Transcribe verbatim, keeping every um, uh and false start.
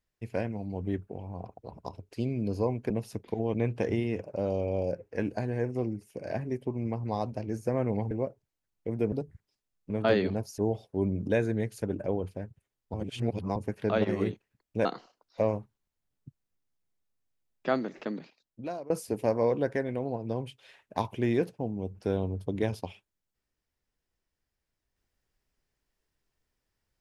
فاهم، هما بيبقوا حاطين نظام كده نفس القوة ان انت ايه، آه الاهلي هيفضل في اهلي طول مهما عدى عليه الزمن ومهما الوقت يفضل ده، نفضل ايوه بنفس روح ولازم يكسب الاول، فاهم. ما هو مش واخد معاه فكرة بقى ايوه ايه. ايوه. لا. لا اه. كمل كمل. لا بس فبقول لك يعني ان هم ما عندهمش عقليتهم مت... متوجهة صح.